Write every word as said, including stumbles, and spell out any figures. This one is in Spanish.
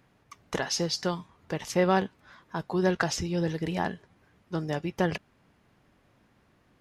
Tras esto, Perceval acude al castillo del Grial, donde habita el rey.